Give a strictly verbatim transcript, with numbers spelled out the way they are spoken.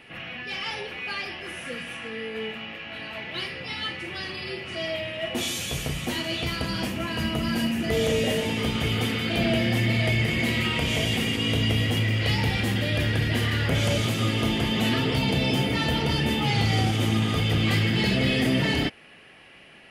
Yeah, you fight the system. When you're twenty-two, have a yellow brow I say.